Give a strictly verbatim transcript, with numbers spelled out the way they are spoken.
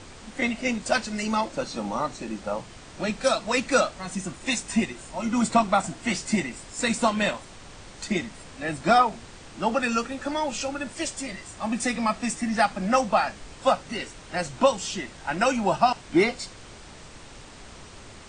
Can you, can you touch him, Nemo? Touch your mom's titties, though. Wake up, wake up. I see some fish titties. All you do is talk about some fish titties. Say something else. Titties. Let's go. Nobody looking. Come on, show me them fish titties. I'll be taking my fish titties out for nobody. Fuck this. That's bullshit. I know you a hoe, bitch.